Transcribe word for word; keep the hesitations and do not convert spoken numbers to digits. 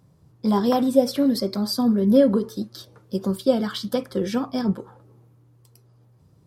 La réalisation de cet ensemble néogothique est confiée à l'architecte Jean Herbault.